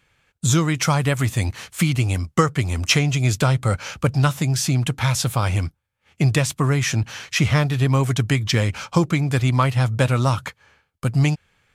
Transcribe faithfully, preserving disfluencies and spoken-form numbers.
Zuri tried everything, feeding him, burping him, changing his diaper, but nothing seemed to pacify him. In desperation, she handed him over to Big J, hoping that he might have better luck. But Ming